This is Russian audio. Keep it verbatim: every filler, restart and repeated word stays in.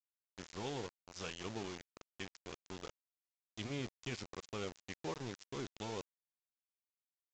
тяжелого, заебывающего труда. Имеет те же прославянские корни, что и слово